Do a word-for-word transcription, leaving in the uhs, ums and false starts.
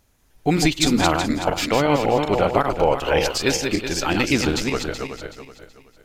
Um sich zu merken, ob Steuerbord oder Backbord rechts ist, gibt es eine Eselsbrücke.